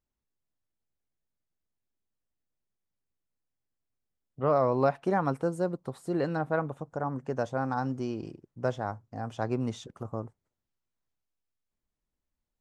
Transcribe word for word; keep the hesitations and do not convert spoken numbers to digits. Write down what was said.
رائع والله، احكي لي عملتها ازاي بالتفصيل، لان انا فعلا بفكر اعمل كده عشان انا عندي بشعة، يعني مش عاجبني الشكل خالص.